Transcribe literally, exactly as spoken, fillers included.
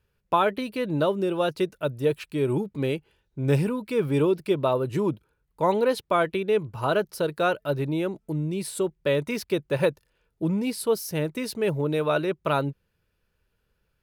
party के नवनिर्वाचित अध्यक्ष के रूप में नेहरू के विरोध के बावजूद, कांग्रेस पार्टी ने भारत सरकार अधिनियम उन्नीस सौ पैंतीस के तहत उन्नीस सौ सैंतीस में होने वाले प्रांत